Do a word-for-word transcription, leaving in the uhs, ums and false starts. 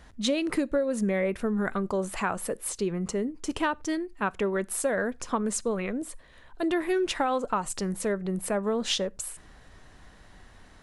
Jane Cooper was married from her uncle's house at Steventon to Captain, afterwards Sir, Thomas Williams, under whom Charles Austin served in several ships.